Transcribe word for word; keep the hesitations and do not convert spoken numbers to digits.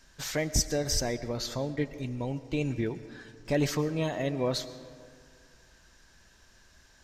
The Friendster site was founded in Mountain View, California and was